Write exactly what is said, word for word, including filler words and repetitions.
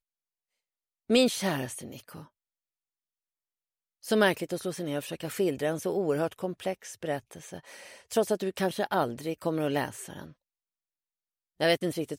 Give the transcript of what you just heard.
Min käraste Nico. Så märkligt att slå sig ner och försöka skildra en så oerhört komplex berättelse, trots att du kanske aldrig kommer att läsa den. Jag vet inte riktigt